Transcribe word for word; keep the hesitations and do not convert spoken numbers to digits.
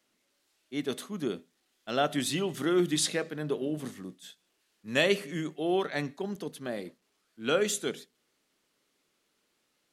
Eet het goede en laat uw ziel vreugde scheppen in de overvloed. Neig uw oor en kom tot mij. Luister.